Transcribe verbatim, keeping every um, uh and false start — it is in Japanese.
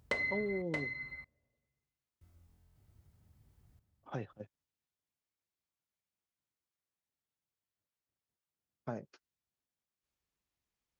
おお。はいはい。はい。